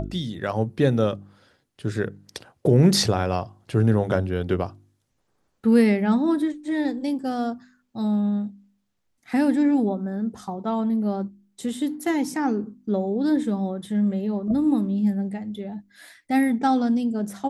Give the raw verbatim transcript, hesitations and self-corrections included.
地，然后变得就是拱起来了，就是那种感觉，对吧？对，然后就是那个，嗯，还有就是我们跑到那个，其实，在下楼的时候，其实没有那么明显的感觉，但是到了那个操